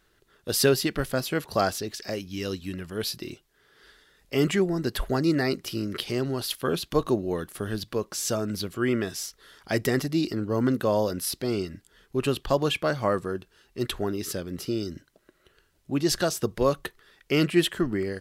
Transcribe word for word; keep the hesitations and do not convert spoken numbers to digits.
Associate Professor of Classics at Yale University. Andrew won the twenty nineteen Camwest First Book Award for his book Sons of Remus, Identity in Roman Gaul and Spain, which was published by Harvard in twenty seventeen. We discuss the book, Andrew's career,